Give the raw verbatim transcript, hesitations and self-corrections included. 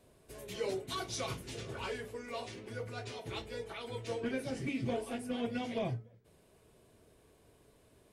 Do this as speedboat and no number.